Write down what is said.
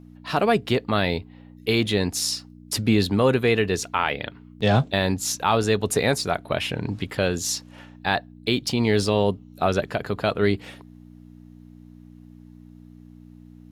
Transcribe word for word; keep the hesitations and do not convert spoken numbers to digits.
how do I get my agents to be as motivated as I am? Yeah. And I was able to answer that question because at eighteen years old, I was at Cutco Cutlery.